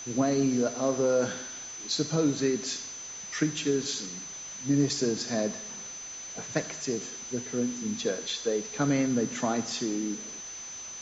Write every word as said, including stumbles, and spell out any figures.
the way that other supposed preachers and ministers had affected the Corinthian church. They'd come in, they'd try to